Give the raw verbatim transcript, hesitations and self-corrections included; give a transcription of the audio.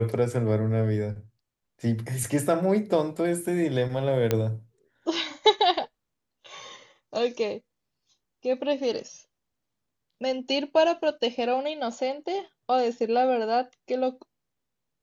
para salvar una vida. Sí, es que está muy tonto este dilema, la verdad. Ok, ¿qué prefieres? ¿Mentir para proteger a un inocente o decir la verdad que lo